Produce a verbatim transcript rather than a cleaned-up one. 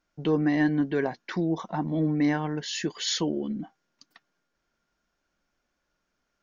Domaine de la Tour à Montmerle-sur-Saône.